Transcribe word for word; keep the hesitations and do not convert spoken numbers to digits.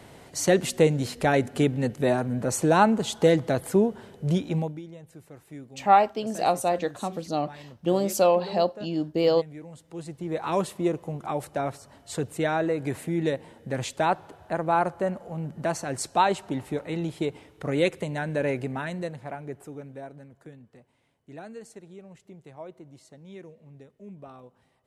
Selbstständigkeit geebnet werden. Das Land stellt dazu die Immobilien zur Verfügung. Try things outside your comfort zone. Doing so help you build. Wenn wir uns positive Auswirkungen auf das soziale Gefühl der Stadt erwarten und das als Beispiel für ähnliche Projekte in andere Gemeinden herangezogen werden könnte. Die Landesregierung stimmte heute die Sanierung und den Umbau